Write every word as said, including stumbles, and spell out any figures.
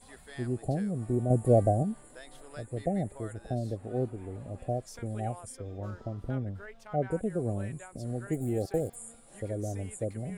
Will you come and be my brabant? A brabant is a kind of orderly attached to an officer when campaigning. I'll get it arranged, and we'll give you a horse, said a lemon suddenly.